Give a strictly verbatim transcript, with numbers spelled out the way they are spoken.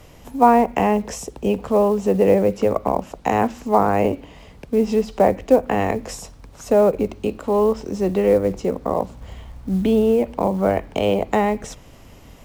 yx equals the derivative of fy with respect to x, so it equals the derivative of b over ax